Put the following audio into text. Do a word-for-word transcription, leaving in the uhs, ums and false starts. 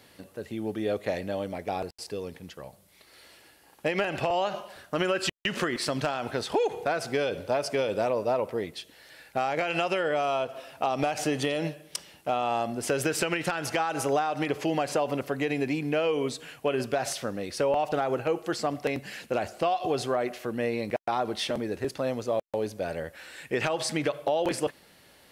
that he will be okay, knowing my God is still in control. Amen, Paula. Let me let you preach sometime, because whew, that's good. That's good. That'll that'll preach. Uh, I got another uh, uh, message in. Um, that says this: so many times God has allowed me to fool myself into forgetting that he knows what is best for me. So often I would hope for something that I thought was right for me, and God would show me that his plan was always better. It helps me to always look